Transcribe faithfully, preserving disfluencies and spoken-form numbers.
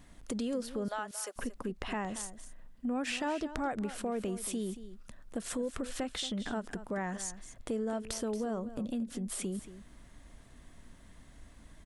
The deals will not so quickly pass, nor shall depart before they see the full perfection of the grass they loved so well in infancy.